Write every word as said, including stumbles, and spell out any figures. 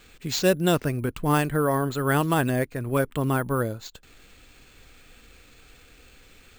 She said nothing, but twined her arms around my neck and wept on my breast.